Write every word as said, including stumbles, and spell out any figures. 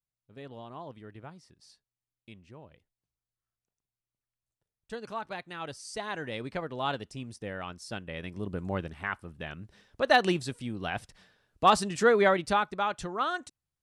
Available on all of your devices. Enjoy. Turn the clock back now to Saturday. We covered a lot of the teams there on Sunday. I think a little bit more than half of them. But that leaves a few left. Boston, Detroit, we already talked about. Toronto